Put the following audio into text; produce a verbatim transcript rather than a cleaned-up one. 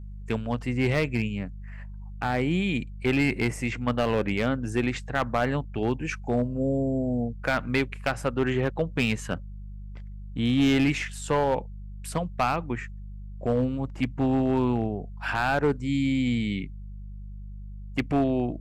tem um monte de regrinha. Aí ele, esses Mandalorianos, eles trabalham todos como ca- meio que caçadores de recompensa. E eles só são pagos com o tipo raro de tipo